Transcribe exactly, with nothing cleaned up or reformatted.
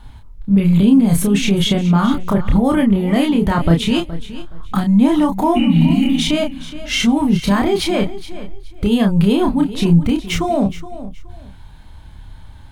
Building એસોસિએશનમાં કઠોર નિર્ણય લીધા પછી અન્ય લોકો મારી વિશે શું વિચારે છે તે અંગે હું ચિંતિત છું.